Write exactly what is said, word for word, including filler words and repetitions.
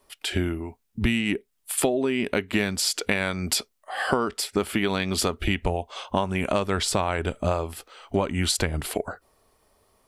to be fully against and hurt the feelings of people on the other side of what you stand for.